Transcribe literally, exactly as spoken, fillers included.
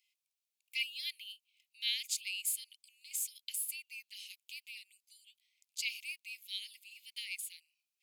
ਕਈਆਂ ਨੇ ਮੈਚ ਲਈ ਸੰਨ ਉੱਨੀ ਸੌ ਅੱਸੀ ਦੇ ਦਹਾਕੇ ਦੇ ਅਨੁਕੂਲ ਚਿਹਰੇ ਦੇ ਵਾਲ ਵੀ ਵਧਾਏ ਸਨ।